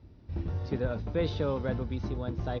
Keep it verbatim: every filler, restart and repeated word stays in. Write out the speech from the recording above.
to the official Red Bull B C one Cypher